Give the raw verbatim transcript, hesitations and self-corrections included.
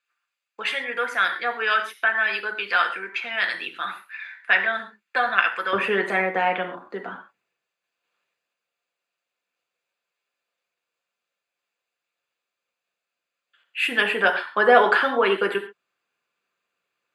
我甚至都想要不要去搬到一个比较就是偏远的地方，反正到哪儿不都是在这待着吗？对吧？是的，是的，我在我看过一个就